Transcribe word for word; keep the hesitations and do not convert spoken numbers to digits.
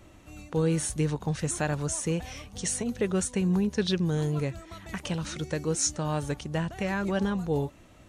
Pois devo confessar a você que sempre gostei muito de manga, aquela fruta gostosa que dá até água na boca.